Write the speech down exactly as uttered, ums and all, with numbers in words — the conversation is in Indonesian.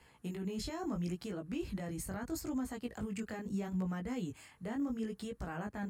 Indonesia memiliki lebih dari seratus rumah sakit rujukan yang memadai dan memiliki peralatan